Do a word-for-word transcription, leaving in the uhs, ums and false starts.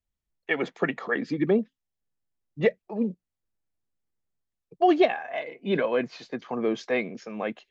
it was pretty crazy to me. Yeah. Well, yeah, you know, it's just it's one of those things, and like